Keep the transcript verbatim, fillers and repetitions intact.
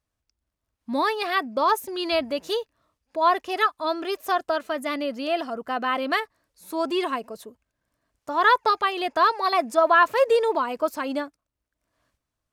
म यहाँ दस मिनेटदेखि पर्खेर अमृतसरतर्फ जाने रेलहरूका बारेमा सोधिरहेको छु तर तपाईँले त मलाई जवाफै दिनुभएको छैन!